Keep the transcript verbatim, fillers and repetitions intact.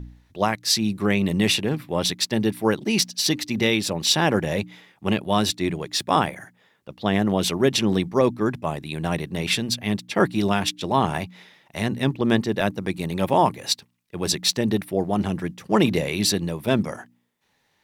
Black Sea Grain Initiative was extended for at least sixty days on Saturday when it was due to expire. The plan was originally brokered by the United Nations and Turkey last July and implemented at the beginning of August. It was extended for one hundred twenty days in November.